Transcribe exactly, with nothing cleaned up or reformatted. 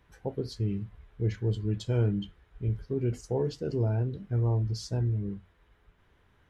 Property which was returned included forested land around the seminary.